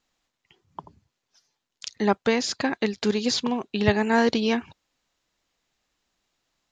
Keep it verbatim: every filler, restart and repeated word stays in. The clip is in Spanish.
La pesca, el turismo y la ganadería.